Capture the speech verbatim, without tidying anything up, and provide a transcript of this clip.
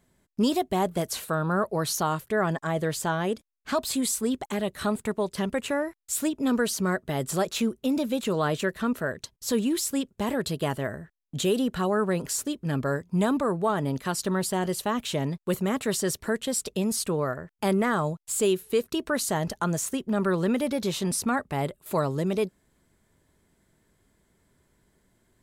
Need a bed that's firmer or softer on either side? Helps you sleep at a comfortable temperature? Sleep Number Smart Beds let you individualize your comfort, so you sleep better together. J D Power ranks Sleep Number number one in customer satisfaction with mattresses purchased in-store. And now, save fifty percent on the Sleep Number Limited Edition Smart Bed for a limited